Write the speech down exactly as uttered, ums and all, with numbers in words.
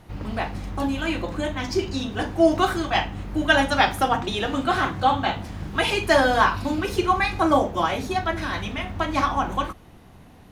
มึงแบบตอนนี้เราอยู่กับเพื่อนนะชื่ออิงแล้วกูก็คือแบบกูกำลังจะแบบสวัสดีแล้วมึงก็หันกล้องแบบไม่ให้เจออ่ะมึงไม่คิดว่าแม่งตลกหรอไอ้เหี้ยปัญหานี้แม่งปัญญาอ่อนโคตร